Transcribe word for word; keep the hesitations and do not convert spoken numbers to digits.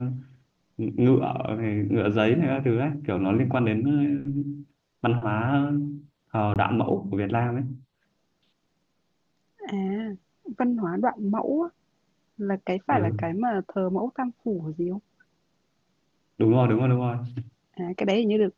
ngựa này, ngựa giấy này các thứ ấy, kiểu nó liên quan đến ờ, văn hóa thờ đạo mẫu của Việt Nam ấy. À, văn hóa đoạn mẫu á, là cái phải là Ừ, cái mà thờ mẫu tam phủ gì không? đúng rồi, đúng rồi, đúng rồi. À, cái đấy hình như được